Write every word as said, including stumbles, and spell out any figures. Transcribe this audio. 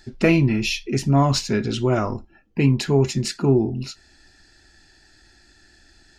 Danish is mastered as well, being taught in schools.